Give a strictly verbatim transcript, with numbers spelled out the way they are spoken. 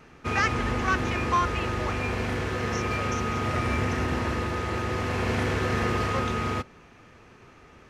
Back to the dropship on the point.